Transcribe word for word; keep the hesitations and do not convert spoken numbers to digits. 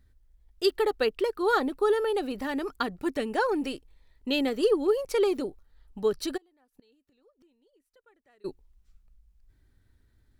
ఇక్కడ పెట్లకు అనుకూలమైన విధానం అద్భుతంగా ఉంది, నేనది ఊహించలేదు. బొచ్చుగల నా స్నేహితులు దీన్ని ఇష్టపడతారు!